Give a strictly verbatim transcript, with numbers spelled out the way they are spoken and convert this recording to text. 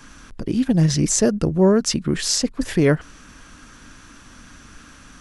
But even as he said the words, he grew sick with fear.